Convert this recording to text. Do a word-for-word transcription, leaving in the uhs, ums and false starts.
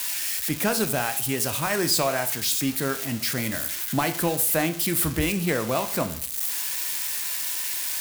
Because of that, he is a highly sought-after speaker and trainer. Michael, thank you for being here. Welcome.